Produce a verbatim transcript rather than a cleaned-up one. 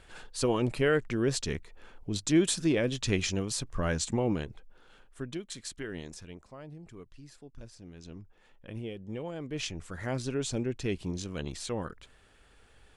so uncharacteristic was due to the agitation of a surprised moment, for Duke's experience had inclined him to a peaceful pessimism, and he had no ambition for hazardous undertakings of any sort.